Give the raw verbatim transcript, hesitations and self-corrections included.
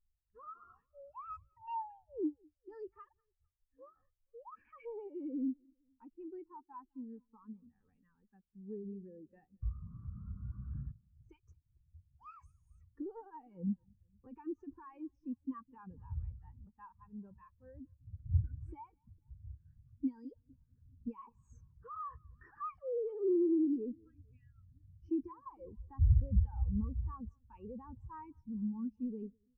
Really fast? Yes! I can't believe how fast she's responding there right now. Like, that's really, really good. Sit. Yes! Good! Like, I'm surprised she snapped out of that right then without having to go backwards. Sit. Millie. Yes. Good, Millie! She does. That's good, though. Most dogs fight it outside, so the more she lays